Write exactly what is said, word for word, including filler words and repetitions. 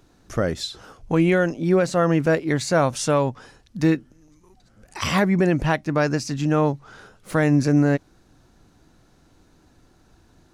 price. Well, you're a U S Army vet yourself, so did have you been impacted by this? Did you know friends in the